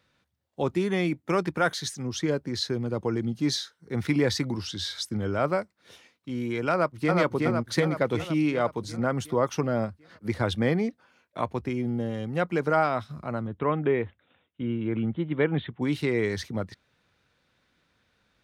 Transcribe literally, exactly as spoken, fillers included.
ότι είναι η πρώτη πράξη στην ουσία της μεταπολεμικής εμφύλιας σύγκρουσης στην Ελλάδα. Η Ελλάδα βγαίνει Άρα, από βγαίνει, την ξένη κατοχή, από τις δυνάμεις του άξονα διχασμένη. Από την μια πλευρά αναμετρώνται η ελληνική κυβέρνηση που είχε σχηματιστεί